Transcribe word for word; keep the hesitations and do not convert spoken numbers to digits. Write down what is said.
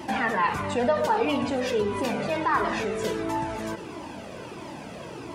看来，觉得怀孕就是一件天大的事情。